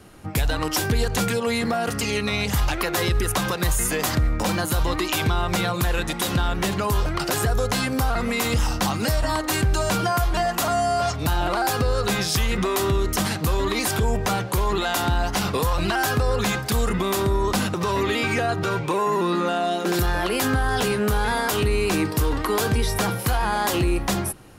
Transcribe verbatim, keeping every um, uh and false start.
Kada noću pijete kilu i martini, a kada je pjesma ponese, ona zavodi i mami, al ne radi to namjerno. Zavodi mami, al ne radi to namjerno. Mala voli život, voli skupa kola, ona voli turbo, voli ga do bola. Mali, mali, mali, pogodi šta fali.